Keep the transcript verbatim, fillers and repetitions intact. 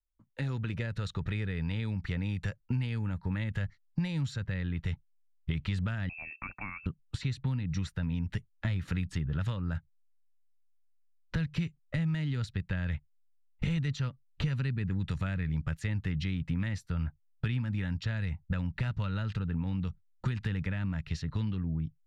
È obbligato a scoprire né un pianeta, né una cometa, né un satellite. E chi sbaglia si espone giustamente ai frizzi della folla. Talché è meglio aspettare. Ed è ciò che avrebbe dovuto fare l'impaziente J T Maston prima di lanciare da un capo all'altro del mondo quel telegramma che secondo lui